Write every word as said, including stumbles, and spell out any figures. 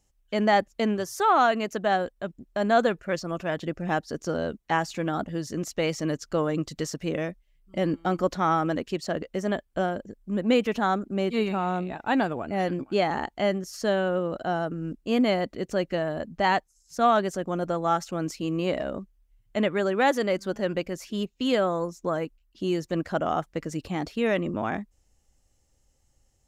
in that in the song, it's about a, another personal tragedy. Perhaps it's a astronaut who's in space and it's going to disappear. And mm-hmm. Uncle Tom, and it keeps talking, isn't it? Uh, Major Tom, Major yeah, yeah, Tom. Yeah, yeah, I know the one. And the one. yeah, and so um, in it, it's like a that song is like one of the lost ones he knew, and it really resonates with him because he feels like he has been cut off because he can't hear anymore.